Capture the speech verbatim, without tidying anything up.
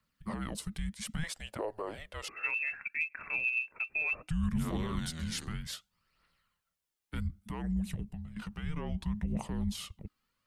Nou, je adverteert die space niet aan mij, dus... Dat is echt een groot... ...duren vanuit die space. En daarom moet je op een B G B-router doorgaans